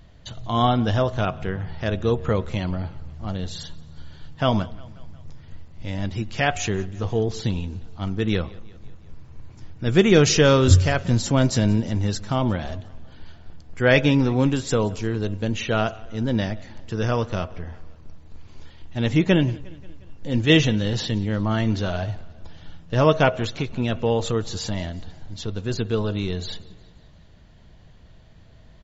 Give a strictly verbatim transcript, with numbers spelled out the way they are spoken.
on the helicopter had a GoPro camera on his helmet, and he captured the whole scene on video. The video shows Captain Swenson and his comrade dragging the wounded soldier that had been shot in the neck to the helicopter. And if you can envision this in your mind's eye, the helicopter is kicking up all sorts of sand, and so the visibility is